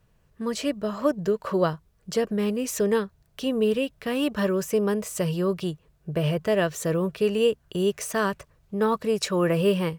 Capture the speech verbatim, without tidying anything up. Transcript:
मुझे बहुत दुख हुआ जब मैंने सुना कि मेरे कई भरोसेमंद सहयोगी बेहतर अवसरों के लिए एक साथ नौकरी छोड़ रहे हैं।